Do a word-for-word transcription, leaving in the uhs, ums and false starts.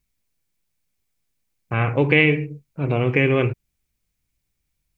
À ok, hoàn toàn ok luôn.